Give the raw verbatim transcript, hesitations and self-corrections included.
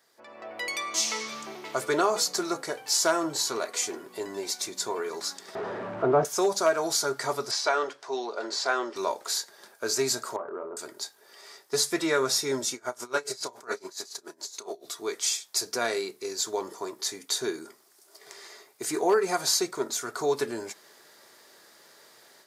I've been asked to look at sound selection in these tutorials, and I thought I'd also cover the sound pull and sound locks, as these are quite relevant. This video assumes you have the latest operating system installed, which today is one point two two. If you already have a sequence recorded in